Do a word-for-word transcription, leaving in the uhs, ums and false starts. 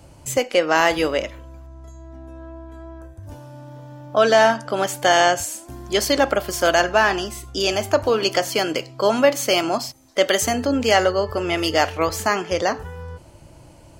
Dice que va a llover. Hola, ¿cómo estás? Yo soy la profesora Albanis y en esta publicación de Conversemos te presento un diálogo con mi amiga Rosángela